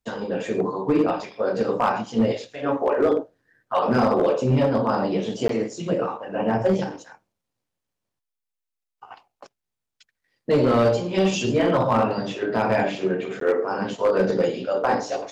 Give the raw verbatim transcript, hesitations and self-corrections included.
相应的税务合规啊，这个这个话题现在也是非常火热。好，那我今天的话呢，也是借这个机会啊，跟大家分享一下。那个今天时间的话呢，其实大概是就是刚才说的这个一个半小